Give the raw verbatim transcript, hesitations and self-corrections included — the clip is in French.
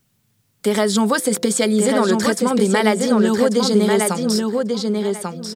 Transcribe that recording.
Thérèse Jonveau s'est spécialisée dans le traitement des maladies neurodégénérescentes.